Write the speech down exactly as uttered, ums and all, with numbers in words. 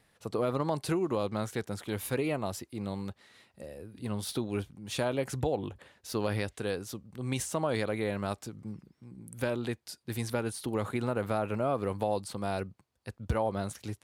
Så att, och även om man tror då att mänskligheten skulle förenas i någon, eh, i någon stor kärleksboll, så vad heter det, så då missar man ju hela grejen med att väldigt, det finns väldigt stora skillnader världen över om vad som är ett bra mänskligt